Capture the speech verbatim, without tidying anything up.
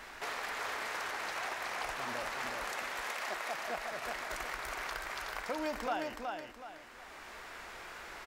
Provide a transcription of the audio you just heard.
Who will play? Who will play?